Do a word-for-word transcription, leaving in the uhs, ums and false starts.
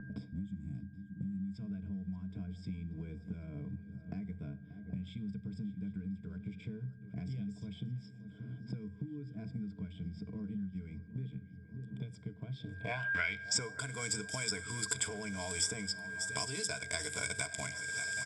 Vision had. And then you saw that whole montage scene with uh, Agatha, and she was the person that in the director's chair asking yes. the questions. So who was asking those questions or interviewing? Vision. That's a good question. Yeah. Right. So kind of going to the point is like who's controlling all these things? Probably is Agatha at that point.